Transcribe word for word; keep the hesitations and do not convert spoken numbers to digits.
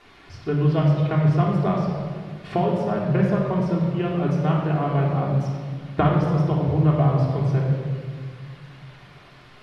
Wenn du sagst, ich kann mich samstags Vollzeit besser konzentrieren als nach der Arbeit abends, dann ist das doch ein wunderbares Konzept.